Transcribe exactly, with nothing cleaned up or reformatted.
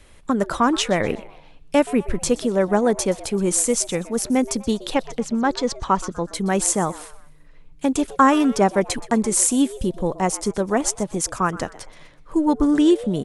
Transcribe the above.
On the contrary, every particular relative to his sister was meant to be kept as much as possible to myself. And if I endeavor to undeceive people as to the rest of his conduct, who will believe me?